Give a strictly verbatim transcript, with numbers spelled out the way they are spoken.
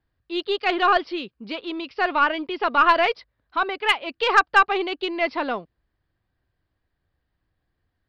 ई की कहि रहल छी जे ई मिक्सर वारंटीसँ बाहर अछि? हम एकरा एके हप्ता पहिने किनने छलहुँ!